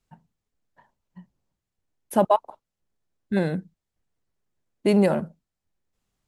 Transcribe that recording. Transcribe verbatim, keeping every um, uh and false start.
Sabah. Hı, dinliyorum.